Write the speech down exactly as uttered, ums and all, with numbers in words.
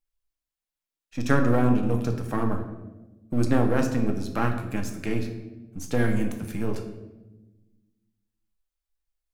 She turned around and looked at the farmer, who was now resting with his back against the gate and staring into the field.